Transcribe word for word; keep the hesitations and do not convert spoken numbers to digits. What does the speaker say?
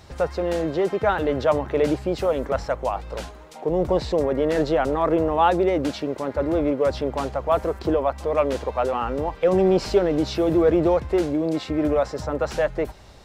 Stazione energetica leggiamo che l'edificio è in classe A quattro, con un consumo di energia non rinnovabile di cinquantadue virgola cinquantaquattro chilowattora al metro quadro annuo e un'emissione di C O due ridotte di undici virgola sessantasette